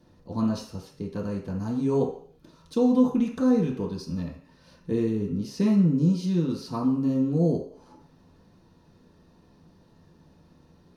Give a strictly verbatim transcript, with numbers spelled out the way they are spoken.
お話しさせていただいた内容、ちょうど振り返るとですね、えー、にせんにじゅうさんねんを